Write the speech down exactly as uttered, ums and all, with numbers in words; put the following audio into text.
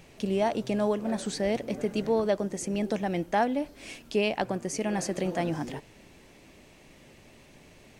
Y que no vuelvan a suceder este tipo de acontecimientos lamentables que acontecieron hace treinta años atrás.